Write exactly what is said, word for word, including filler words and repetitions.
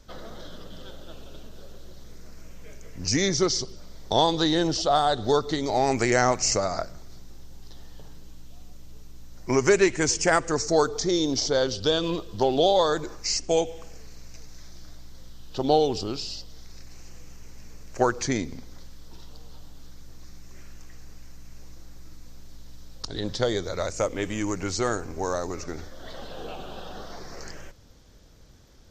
Jesus on the inside, working on the outside. Leviticus chapter fourteen says, "Then the Lord spoke to Moses," fourteen. I didn't tell you that. I thought maybe you would discern where I was going to.